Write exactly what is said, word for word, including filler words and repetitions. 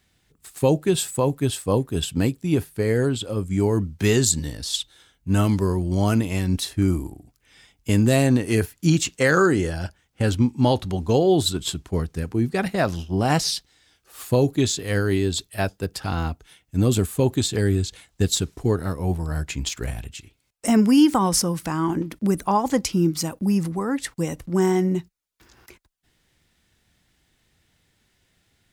Focus, focus, focus. Make the affairs of your business number one and two. And then if each area has multiple goals that support that, but we've got to have less focus areas at the top. And those are focus areas that support our overarching strategy. And we've also found with all the teams that we've worked with, when